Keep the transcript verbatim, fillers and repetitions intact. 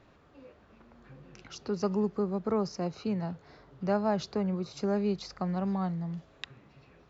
что за глупые вопросы афина давай что нибудь в человеческом нормальном